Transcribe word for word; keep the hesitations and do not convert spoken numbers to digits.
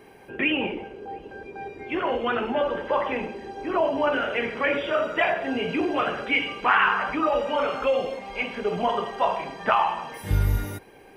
being. You don't want to motherfucking, you don't want to embrace your destiny. You want to get by. You don't want to go into the motherfucking dark.